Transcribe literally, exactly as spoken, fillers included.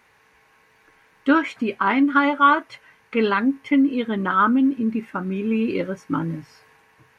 Durch die Einheirat gelangten ihre Namen in die Familie ihres Mannes.